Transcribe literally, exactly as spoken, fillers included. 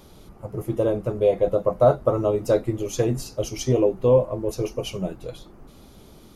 Aprofitarem també aquest apartat per analitzar quins ocells associa l'autor amb els seus personatges.